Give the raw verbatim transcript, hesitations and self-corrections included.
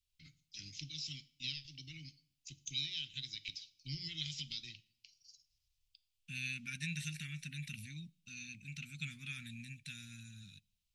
المفروض اصلا ياخدوا بالهم في الكليه عن حاجه زي كده. المهم ايه اللي حصل بعدين؟ آه بعدين دخلت عملت الانترفيو. آه الانترفيو كان عباره عن ان انت